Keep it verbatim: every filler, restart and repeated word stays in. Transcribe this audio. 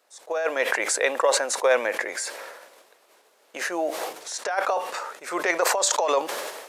square matrix, n cross n square matrix. If you stack up, if you take the first column